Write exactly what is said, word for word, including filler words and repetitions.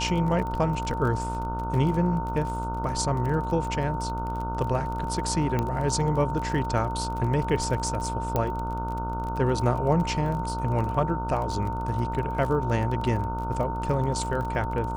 machine might plunge to Earth, and even if, by some miracle of chance, the Black could succeed in rising above the treetops and make a successful flight, there was not one chance in one hundred thousand that he could ever land again without killing his fair captive